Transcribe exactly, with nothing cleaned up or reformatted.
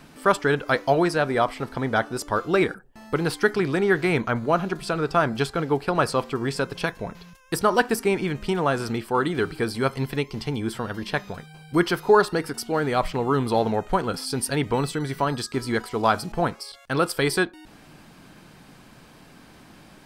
Frustrated, I always have the option of coming back to this part later. But in a strictly linear game, I'm one hundred percent of the time just going to go kill myself to reset the checkpoint. It's not like this game even penalizes me for it either, because you have infinite continues from every checkpoint. Which of course makes exploring the optional rooms all the more pointless, since any bonus rooms you find just gives you extra lives and points. And let's face it,